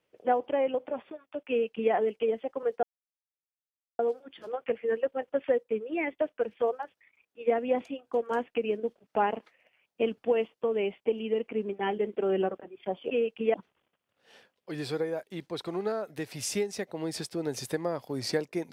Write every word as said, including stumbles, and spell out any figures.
la otra, el otro asunto que, que ya, del que ya se ha comentado mucho, ¿no? Que al final de cuentas se tenía a estas personas y ya había cinco más queriendo ocupar el puesto de este líder criminal dentro de la organización. Que, que ya... Oye, Zoraida, y pues con una deficiencia, como dices tú, en el sistema judicial, ¿qué,